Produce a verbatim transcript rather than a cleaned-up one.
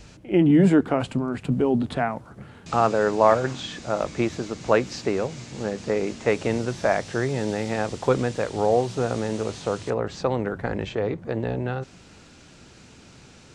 end user customers to build the tower? Uh, they're large uh, pieces of plate steel that they take into the factory, and they have equipment that rolls them into a circular cylinder kind of shape, and then uh,